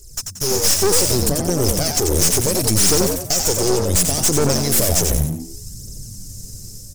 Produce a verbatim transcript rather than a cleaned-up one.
They exclusively partner with factories committed to safe, ethical, and responsible manufacturing.